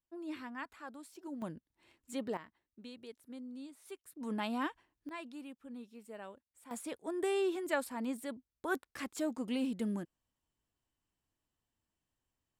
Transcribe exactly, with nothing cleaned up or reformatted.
आंनि हांआ थाद'सिगौमोन जेब्ला बे बेट्समेननि सिक्स बुनाया नायगिरिफोरनि गेजेराव सासे उन्दै हिन्जावसानि जोबोद खाथियाव गोग्लैहैदोंमोन।